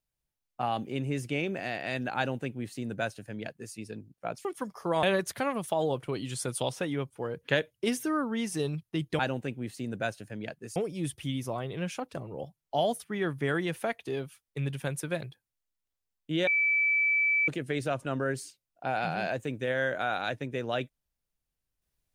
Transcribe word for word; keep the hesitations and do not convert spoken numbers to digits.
um, in his game, and I don't think we've seen the best of him yet this season. That's from from Karan, and it's kind of a follow up to what you just said, so I'll set you up for it. Okay, is there a reason they don't? I don't think we've seen the best of him yet. This don't use P D's line in a shutdown role. All three are very effective in the defensive end. Yeah, look at faceoff numbers. Uh, mm-hmm. I think they're. Uh, I think they like.